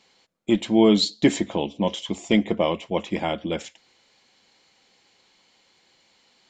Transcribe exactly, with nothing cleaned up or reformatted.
It was difficult not to think about what he had left.